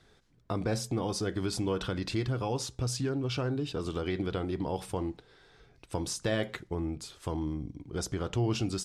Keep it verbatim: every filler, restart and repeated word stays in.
am besten aus einer gewissen Neutralität heraus passieren wahrscheinlich. Also da reden wir dann eben auch von vom Stack und vom respiratorischen System